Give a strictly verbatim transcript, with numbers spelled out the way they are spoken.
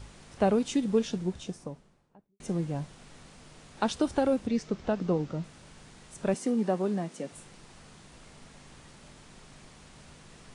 Второй чуть больше двух часов, ответила я. А что второй приступ так долго? Спросил недовольный отец.